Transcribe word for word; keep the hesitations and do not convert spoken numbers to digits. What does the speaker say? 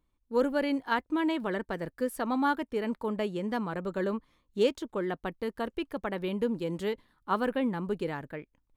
ஒருவரின் அட்மனை வளர்ப்பதற்கு சமமாக திறன் கொண்ட எந்த மரபுகளும் ஏற்றுக்கொள்ளப்பட்டு கற்பிக்கப்பட வேண்டும் என்று அவர்கள் நம்புகிறார்கள்.